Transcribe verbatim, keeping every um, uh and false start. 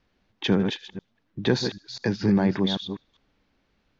church just as the night was over.